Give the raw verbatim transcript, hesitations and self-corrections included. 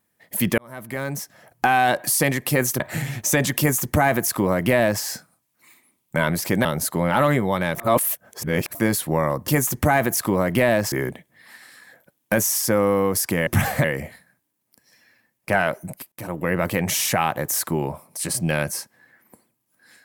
If you don't have guns, uh, send your kids to send your kids to private school, I guess. No, I'm just kidding. Not in school. I don't even want to have health. This world. Kids to private school, I guess, dude. That's so scary. Gotta, gotta worry about getting shot at school. It's just nuts.